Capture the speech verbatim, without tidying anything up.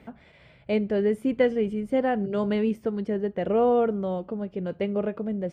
Entonces, si te soy sincera, no me he visto muchas de terror, no, como que no tengo recomendaciones